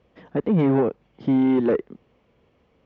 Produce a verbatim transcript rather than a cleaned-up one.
I think he wa- he like